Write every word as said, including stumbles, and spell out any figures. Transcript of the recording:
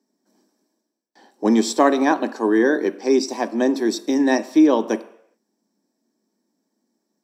When you're starting out in a career, it pays to have mentors in that field that